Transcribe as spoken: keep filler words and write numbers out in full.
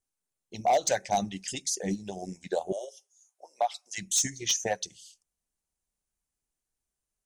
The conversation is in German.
Im Alter kamen die Kriegserinnerungen wieder hoch und machten sie psychisch fertig.